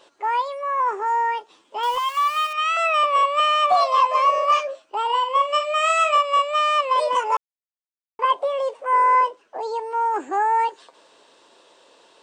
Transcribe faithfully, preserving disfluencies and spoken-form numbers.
কই মোহর লা লা লা লা লা লা লা লা টেলিফোন ওই মোহর